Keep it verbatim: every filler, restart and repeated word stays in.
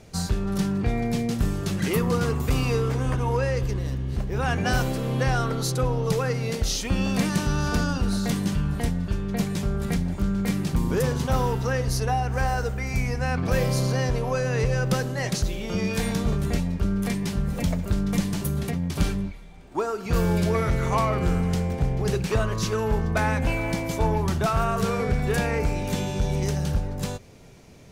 It would be a rude awakening if I knocked him down and stole away his shoes. There's no place that I'd rather be, and that place is anywhere here but next to you. Well, you'll work harder with a gun at your back for a dollar a day.